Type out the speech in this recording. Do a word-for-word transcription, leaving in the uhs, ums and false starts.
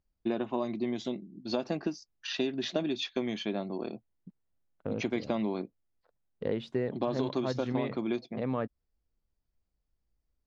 Ellere falan gidemiyorsun. Zaten kız şehir dışına bile çıkamıyor şeyden dolayı. Evet ya. Köpekten dolayı. Ya işte Bazı hem otobüsler falan hacmi kabul etmiyor. hem